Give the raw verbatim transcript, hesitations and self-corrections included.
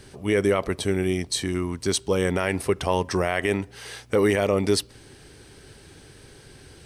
We had the opportunity to display a nine-foot-tall dragon that we had on display.